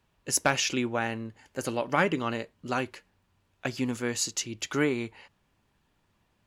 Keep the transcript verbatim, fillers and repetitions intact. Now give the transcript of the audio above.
especially when there's a lot riding on it, like a university degree.